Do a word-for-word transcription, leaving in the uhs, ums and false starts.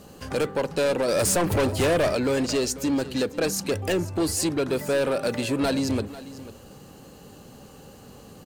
Reporters sans frontières, l'O N G estime qu'il est presque impossible de faire du journalisme